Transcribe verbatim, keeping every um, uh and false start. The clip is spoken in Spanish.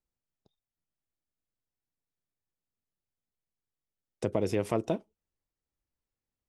¿Te parecía falta?